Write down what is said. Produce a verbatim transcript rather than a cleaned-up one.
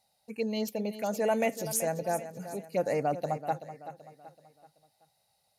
niistä, mitkä on siellä metsässä ja mitä tutkijat ei välttämättä